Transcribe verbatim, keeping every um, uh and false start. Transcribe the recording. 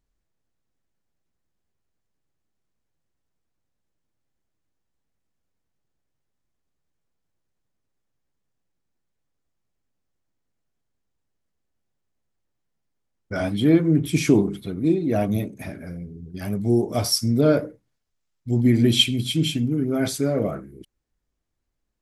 Bence müthiş olur tabii. Yani e, yani bu aslında bu birleşim için şimdi üniversiteler var.